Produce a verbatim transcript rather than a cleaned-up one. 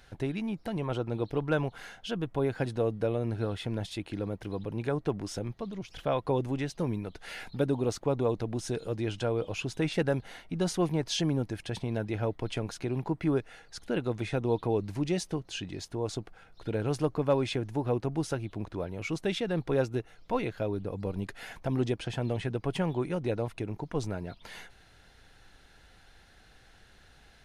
tej linii, to nie ma żadnego problemu, żeby pojechać do oddalonych o osiemnaście kilometrów Obornik autobusem. Podróż trwa około dwadzieścia minut. Według rozkładu autobusy odjeżdżały o szósta siedem i dosłownie trzy minuty wcześniej nadjechał pociąg z kierunku Piły, z którego wysiadło około dwadzieścia do trzydziestu osób, które rozlokowały się w dwóch autobusach i punktualnie o szósta siedem pojazdy pojechały do Obornik. Tam ludzie przesiądą się do pociągu i odjadą w kierunku Poznania.